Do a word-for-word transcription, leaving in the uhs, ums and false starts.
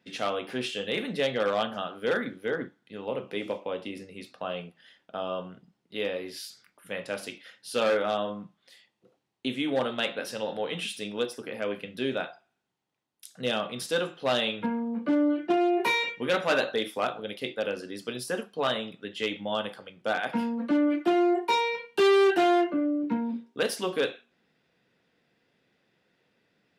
Charlie Christian, even Django Reinhardt, very, very, a lot of bebop ideas in his playing. Um, yeah, he's fantastic. So, um, if you want to make that sound a lot more interesting, let's look at how we can do that. Now, instead of playing, we're going to play that B flat, we're going to keep that as it is, but instead of playing the G minor coming back, let's look at